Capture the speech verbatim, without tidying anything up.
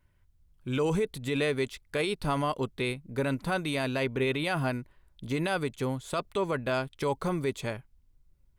ਲੋਹਿਤ ਜ਼ਿਲ੍ਹੇ ਵਿੱਚ ਕਈ ਥਾਵਾਂ ਉੱਤੇ ਗ੍ਰੰਥਾਂ ਦੀਆਂ ਲਾਇਬ੍ਰੇਰੀਆਂ ਹਨ, ਜਿਨ੍ਹਾਂ ਵਿੱਚੋਂ ਸਭ ਤੋਂ ਵੱਡਾ ਚੌਖਮ ਵਿੱਚ ਹੈ।